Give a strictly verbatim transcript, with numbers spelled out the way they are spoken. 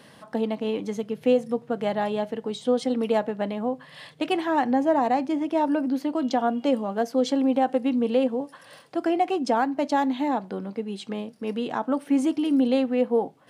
कहीं ना कहीं जैसे कि फेसबुक वगैरह या फिर कोई सोशल मीडिया पे बने हो। लेकिन हाँ, नज़र आ रहा है जैसे कि आप लोग एक दूसरे को जानते हो, अगर सोशल मीडिया पे भी मिले हो तो कहीं ना कहीं जान पहचान है आप दोनों के बीच में। मे बी आप लोग फिजिकली मिले हुए हो